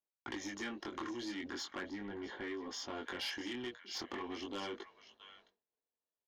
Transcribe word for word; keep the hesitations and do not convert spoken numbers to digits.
Президента Грузии господина Михаила Саакашвили сопровождают